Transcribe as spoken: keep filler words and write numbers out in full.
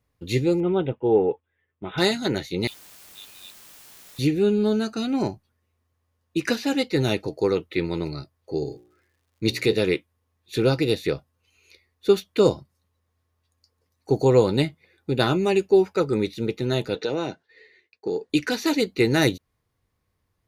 自分がまだこう、まあ、早い話ね、自分の中の生かされてない心っていうものが、こう、見つけたりするわけですよ。そうすると、心をね、普段あんまりこう深く見つめてない方は、こう、生かされてない